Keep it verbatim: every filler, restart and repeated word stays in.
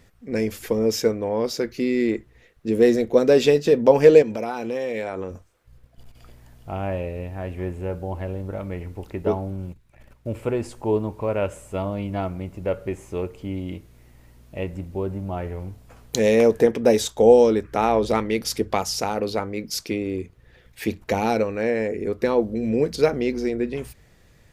na infância nossa que de vez em quando a gente é bom relembrar, né, Alan? Ah, é. Às vezes é bom relembrar mesmo, porque dá O- um, um frescor no coração e na mente da pessoa que é de boa demais, viu? É, o tempo da escola e tal, os amigos que passaram, os amigos que ficaram, né? Eu tenho algum, muitos amigos ainda de infância.